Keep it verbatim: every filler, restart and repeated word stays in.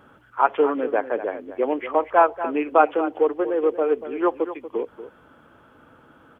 আচরণে দেখা যায়নি। যেমন সরকার নির্বাচন করবে না এ ব্যাপারে দৃঢ় প্রতিজ্ঞ,